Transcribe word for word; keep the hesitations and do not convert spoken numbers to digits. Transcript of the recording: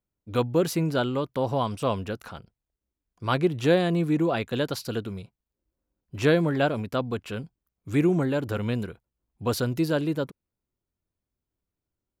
गब्बर सिंग जाल्लो तो हो आमचो अमजद खान. मागीर जय आनी विरू आयकल्यात आसतले तुमी. जय म्हणल्यार अमिताभ बच्चन, विरू म्हणल्यार धर्मेंद्र, बसंती जाल्ली तातूंत